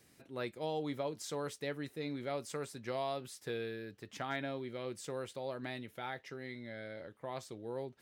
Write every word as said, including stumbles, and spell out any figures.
Like, oh, we've outsourced everything. We've outsourced the jobs to, to China. We've outsourced all our manufacturing uh, across the world.